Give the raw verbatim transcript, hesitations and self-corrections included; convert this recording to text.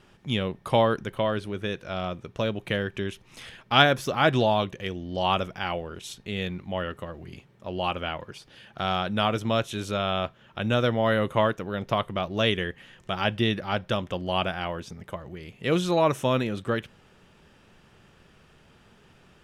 you know, car the cars with it, uh, the playable characters. I absolutely I'd logged a lot of hours in Mario Kart Wii, a lot of hours. Uh, not as much as uh, another Mario Kart that we're going to talk about later, but I did I dumped a lot of hours in the Kart Wii. It was just a lot of fun. It was great to